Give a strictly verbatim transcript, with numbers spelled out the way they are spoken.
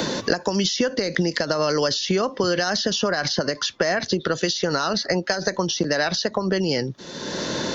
La Comissió Tècnica d'Avaluació podrà assessorar-se d'experts i professionals en cas de considerar-se convenient.